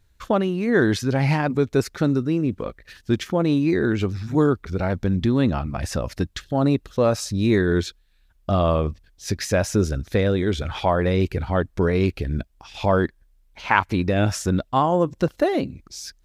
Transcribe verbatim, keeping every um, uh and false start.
twenty years that I had with this Kundalini book, the twenty years of work that I've been doing on myself, the twenty plus years of successes and failures and heartache and heartbreak and heart happiness and all of the things.